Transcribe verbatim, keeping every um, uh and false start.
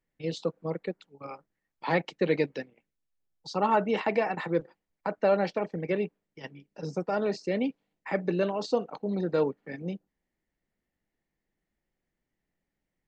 ايه ستوك ماركت وحاجات كتيره جدا يعني. بصراحه دي حاجه انا حاببها، حتى لو انا هشتغل في مجالي يعني از داتا اناليست يعني. احب ان انا اصلا اكون متداول، فاهمني.